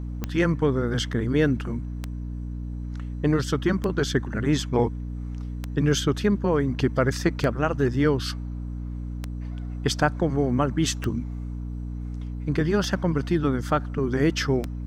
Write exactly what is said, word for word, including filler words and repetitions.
tiempo de descreimiento, en nuestro tiempo de secularismo, en nuestro tiempo en que parece que hablar de Dios está como mal visto, en que Dios se ha convertido de facto, de hecho,